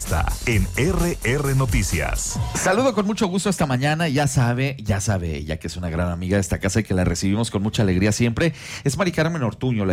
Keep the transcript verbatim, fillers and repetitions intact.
Está en R R Noticias. Saludo con mucho gusto esta mañana. Ya sabe, ya sabe ella que es una gran amiga de esta casa y que la recibimos con mucha alegría siempre. Es Mari Carmen Ortuño, la